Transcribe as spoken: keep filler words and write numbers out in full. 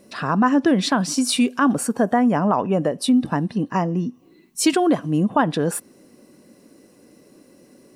查曼哈顿上西区阿姆斯特丹养老院的军团病案例，其中两名患者死。